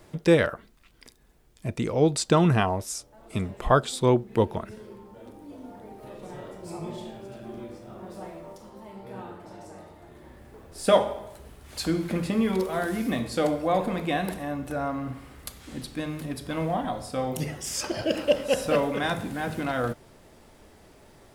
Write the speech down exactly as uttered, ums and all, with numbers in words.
there at the old stone house in Park Slope, Brooklyn. So, to continue our evening, so welcome again, and um, it's been it's been a while. So yes. so Matthew Matthew and I are